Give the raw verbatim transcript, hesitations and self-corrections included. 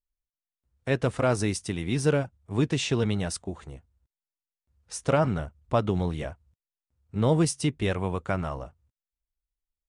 Эта фраза из телевизора вытащила меня с кухни. Странно, подумал я. Новости Первого канала.